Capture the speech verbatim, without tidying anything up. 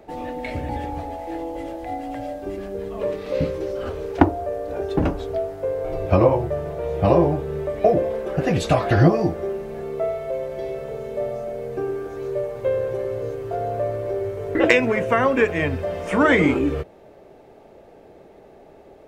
Hello? Hello? Oh, I think it's Doctor Who. And we found it in three,